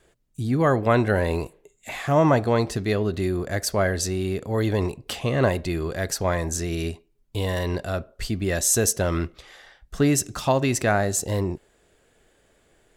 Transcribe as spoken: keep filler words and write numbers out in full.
you are wondering, how am I going to be able to do X, Y, or Z, or even can I do X, Y, and Z in a P B S system, please call these guys and